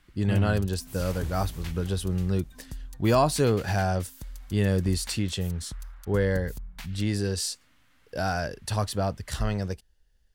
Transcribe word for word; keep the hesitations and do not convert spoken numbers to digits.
You know, mm. not even just the other gospels, but just in Luke. We also have, you know, these teachings where Jesus uh, talks about the coming of the